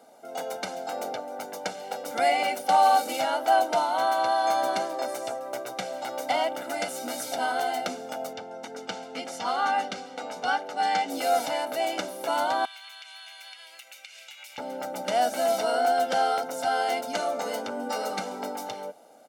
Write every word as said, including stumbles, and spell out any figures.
Pray for the other ones at Christmas time. It's hard, but when you're having fun, there's a world outside your window.